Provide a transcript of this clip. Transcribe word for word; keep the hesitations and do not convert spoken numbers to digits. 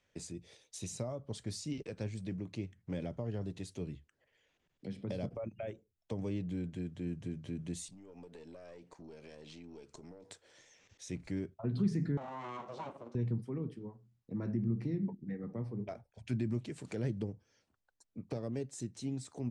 Et c'est c'est ça, parce que si elle t'a juste débloqué, mais elle a pas regardé tes stories, Ouais, j'ai pas de elle a pas like, t'envoyé de, de, de, de, de, de signaux en mode elle like, ou elle réagit, ou elle commente, c'est que Ah, le truc, c'est que elle comme follow, tu vois. Elle m'a débloqué, mais elle m'a pas follow. bah, pour te débloquer, il faut qu'elle aille dans paramètres, settings,